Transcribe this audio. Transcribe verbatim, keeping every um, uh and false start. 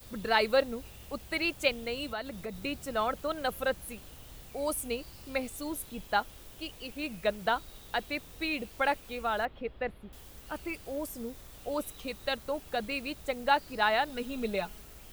Driver ਨੂੰ ਉੱਤਰੀ ਚੇਨਈ ਵੱਲ ਗੱਡੀ ਚਲਾਉਣ ਤੋਂ ਨਫ਼ਰਤ ਸੀ। ਉਸ ਨੇ ਮਹਿਸੂਸ ਕੀਤਾ ਕਿ ਇਹ ਗੰਦਾ ਅਤੇ ਭੀੜ ਭੜੱਕੇ ਵਾਲਾ ਖੇਤਰ ਸੀ ਅਤੇ ਉਸ ਨੂੰ ਉਸ ਖੇਤਰ ਤੋਂ ਕਦੇ ਵੀ ਚੰਗਾ ਕਿਰਾਇਆ ਨਹੀਂ ਮਿਲਿਆ।